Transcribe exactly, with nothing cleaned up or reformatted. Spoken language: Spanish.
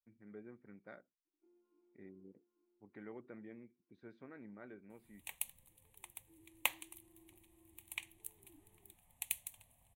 en vez de enfrentar, eh, porque luego también, pues son animales, ¿no? Si